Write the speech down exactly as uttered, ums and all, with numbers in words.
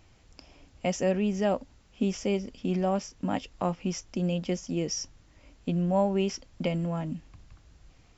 as a result he says he lost much of his teenagers years in more ways than one